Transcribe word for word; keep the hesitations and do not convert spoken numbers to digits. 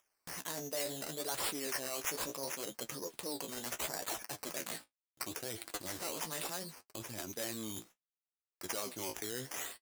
and then in the last few years I also took over the pro- programming of Trad at the venue. Okay, nice. That was my time. Okay, and then the dog came up here?